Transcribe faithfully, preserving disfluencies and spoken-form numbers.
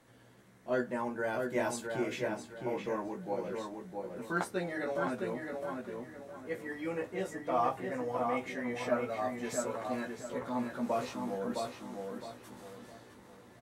our downdraft our gasification outdoor wood boilers. wood boilers. The first thing you're going to want to do, you're going to want to do, if your unit isn't off, you're going to want to make sure you shut it off just so it can't kick on the combustion blowers.